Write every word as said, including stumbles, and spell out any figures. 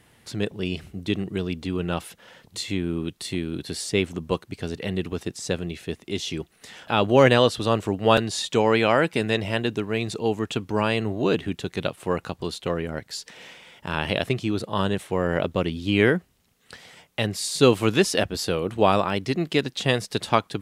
ultimately didn't really do enough to to to save the book because it ended with its seventy-fifth issue. Uh, Warren Ellis was on for one story arc and then handed the reins over to Brian Wood, who took it up for a couple of story arcs. Uh, I think he was on it for about a year. And so for this episode, while I didn't get a chance to talk to